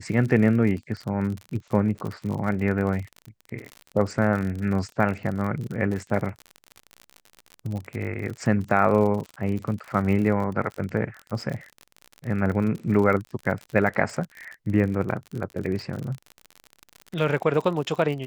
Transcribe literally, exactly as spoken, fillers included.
siguen teniendo y que son icónicos, ¿no? Al día de hoy, que causan nostalgia, ¿no? El, el estar como que sentado ahí con tu familia o de repente, no sé, en algún lugar de tu casa, de la casa, viendo la, la televisión, ¿no? Lo recuerdo con mucho cariño.